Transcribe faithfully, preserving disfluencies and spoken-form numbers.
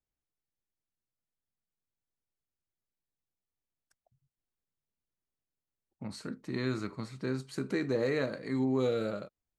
Com certeza, com certeza. Pra você ter ideia, eu, ah,